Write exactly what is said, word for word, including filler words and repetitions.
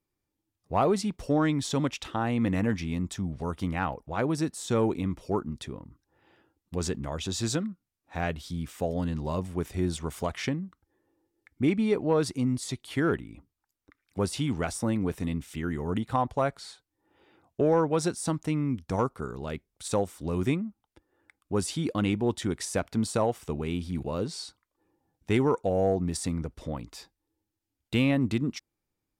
Why was he pouring so much time and energy into working out? Why was it so important to him? Was it narcissism? Had he fallen in love with his reflection? Maybe it was insecurity. Was he wrestling with an inferiority complex? Or was it something darker, like self-loathing? Was he unable to accept himself the way he was? They were all missing the point. Dan didn't